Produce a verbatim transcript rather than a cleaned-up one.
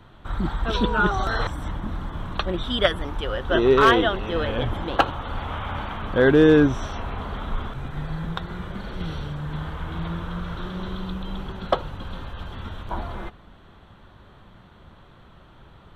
When he doesn't do it, but yeah, if I don't do it, it's me. There it is.